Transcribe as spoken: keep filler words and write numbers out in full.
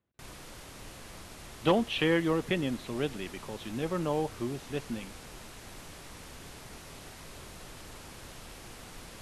Don't share your opinion so readily, because you never know who is listening.